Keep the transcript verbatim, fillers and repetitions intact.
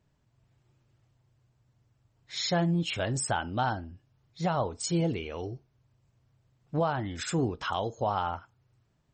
山泉散漫绕街流，万树桃花